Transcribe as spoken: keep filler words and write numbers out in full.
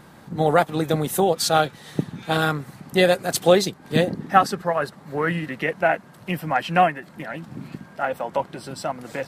more rapidly than we thought. So, um, yeah, that, that's pleasing. Yeah. How surprised were you to get that information, knowing that, you know, A F L doctors are some of the best